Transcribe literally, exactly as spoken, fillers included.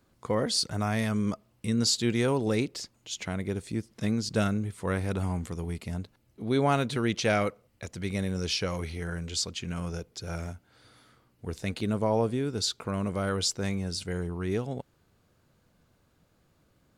of course, and I am in the studio late, just trying to get a few things done before I head home for the weekend. We wanted to reach out at the beginning of the show here and just let you know that uh, we're thinking of all of you. This coronavirus thing is very real.